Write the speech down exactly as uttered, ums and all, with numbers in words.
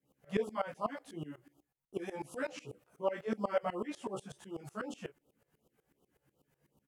give my time to in friendship, who I give my, my resources to in friendship.